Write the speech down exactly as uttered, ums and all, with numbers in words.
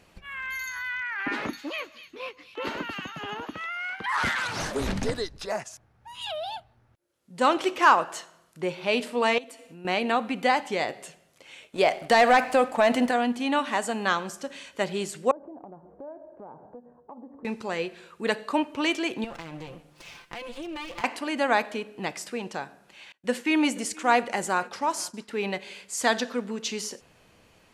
We did it, Jess! Don't leak out. The Hateful Eight may not be dead yet. Yet, director Quentin Tarantino has announced that he is working on a third draft of the screenplay with a completely new ending, and he may actually direct it next winter. The film is described as a cross between Sergio Corbucci's